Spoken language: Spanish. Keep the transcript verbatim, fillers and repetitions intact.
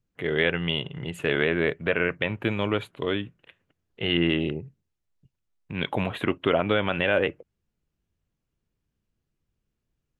que ver mi, mi C V. De, de repente no lo estoy eh, n- como estructurando de manera de